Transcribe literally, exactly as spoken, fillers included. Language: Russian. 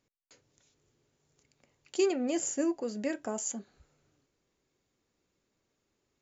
кинь мне ссылку сберкасса